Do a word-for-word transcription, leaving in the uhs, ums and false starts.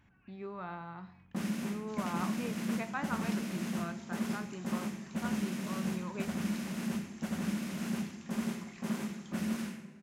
You are, you are. Okay, you can find somewhere to sit first. Like some simple, some simple meal. Okay.